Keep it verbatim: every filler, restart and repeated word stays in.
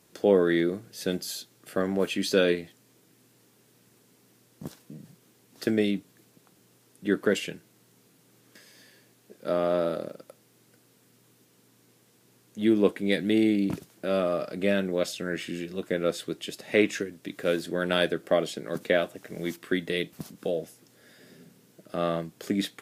implore you, since from what you say, to me, you're Christian. Uh, you looking at me, uh, again, Westerners usually look at us with just hatred because we're neither Protestant nor Catholic, and we predate both. Um, please